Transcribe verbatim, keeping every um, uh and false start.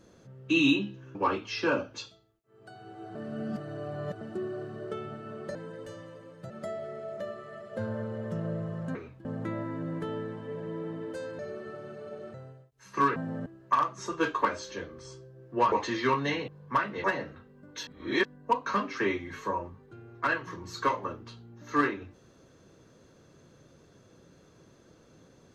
E. White shirt. Three. Answer the questions. One. What is your name? My name. When? Two. What country are you from? I'm from Scotland. Three.